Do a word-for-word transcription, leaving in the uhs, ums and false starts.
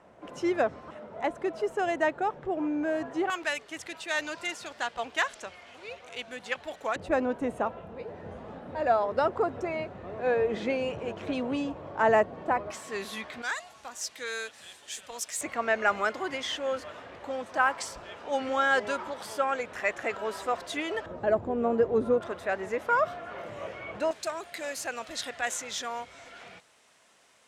Active. Est-ce que tu serais d'accord pour me dire bah, qu'est-ce que tu as noté sur ta pancarte? Oui. Et me dire pourquoi tu as noté ça? Oui. Alors, d'un côté, euh, j'ai écrit oui à la taxe Zuckman parce que je pense que c'est quand même la moindre des choses qu'on taxe au moins à deux pour cent les très très grosses fortunes, alors qu'on demande aux autres de faire des efforts. D'autant que ça n'empêcherait pas ces gens